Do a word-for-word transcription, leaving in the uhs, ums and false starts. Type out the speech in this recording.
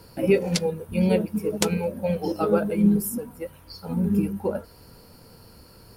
ahe umuntu inka biterwa n'uko ngo aba ayimusabye amubwiye ko